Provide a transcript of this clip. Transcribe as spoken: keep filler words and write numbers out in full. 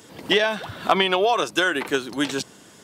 Yeah, I mean the water's dirty because we just